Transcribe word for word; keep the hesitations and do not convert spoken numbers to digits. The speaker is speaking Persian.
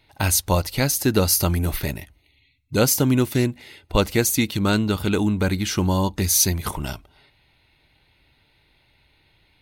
از پادکست داستامینوفنه. داستامینوفن پادکستیه که من داخل اون برای شما قصه میخونم.